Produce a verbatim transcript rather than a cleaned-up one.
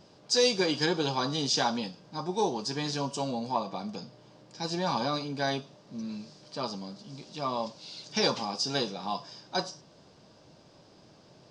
这一个 Eclipse 的环境下面，那不过我这边是用中文化的版本，它这边好像应该嗯叫什么？应该叫 Help 啊之类的哈啊。